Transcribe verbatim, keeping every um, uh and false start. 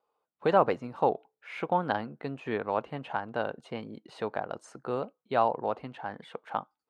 回到北京后，施光南根据罗天禅的建议修改了此歌，邀罗天禅首唱。